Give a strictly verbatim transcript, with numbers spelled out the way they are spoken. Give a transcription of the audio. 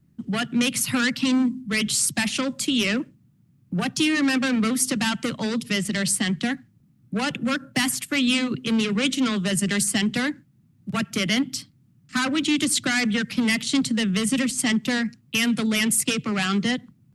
What makes Hurricane Ridge special to you? What do you remember most about the old visitor center? What worked best for you in the original visitor center? What didn't? How would you describe your connection to the visitor center and the landscape around it?